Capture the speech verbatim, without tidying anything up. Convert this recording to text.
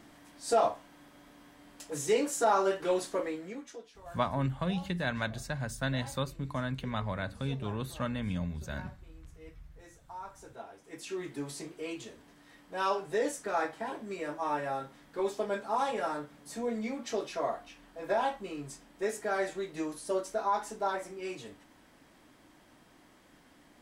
So, zinc solid goes from a neutral charge. و آنهایی که در مدرسه هستند احساس می‌کنند که مهارت‌های درست را نمی‌آموزند. It's your reducing agent. Now this guy, cadmium ion, goes from an ion to a neutral charge. And that means this guy is reduced, so it's the oxidizing agent.